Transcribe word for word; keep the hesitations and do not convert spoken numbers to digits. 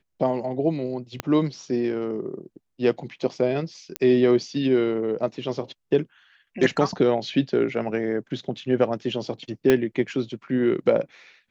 Enfin, en gros, mon diplôme, c'est euh, il y a computer science et il y a aussi euh, intelligence artificielle. Et je pense D'accord. qu'ensuite, euh, j'aimerais plus continuer vers l'intelligence artificielle et quelque chose de plus, euh, bah,